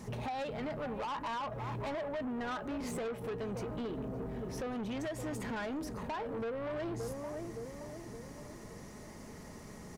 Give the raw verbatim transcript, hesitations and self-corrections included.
decay and it would rot out and it would not be safe for them to eat. So in Jesus' times, quite literally,